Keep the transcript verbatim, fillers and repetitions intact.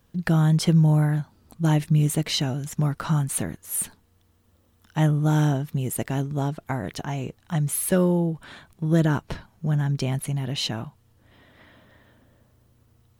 gone to more live music shows, more concerts. I love music. I love art. I, I'm so lit up when I'm dancing at a show.